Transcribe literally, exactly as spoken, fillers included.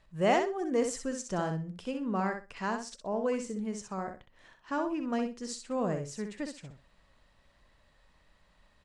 Then when this was done, King Mark cast always in his heart how he might destroy Sir Tristram.